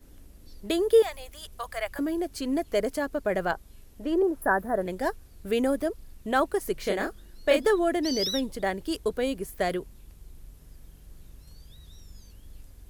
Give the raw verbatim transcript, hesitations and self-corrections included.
Dinghy అనేది ఒక రకమైన చిన్న తెరచాప పడవ, దీనిని సాధారణంగా వినోదం, నౌక శిక్షణ, పెద్ద ఓడను నిర్వహించడానికి ఉపయోగిస్తారు.